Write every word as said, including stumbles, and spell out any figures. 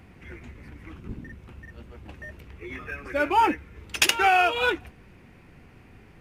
Stand by! Go!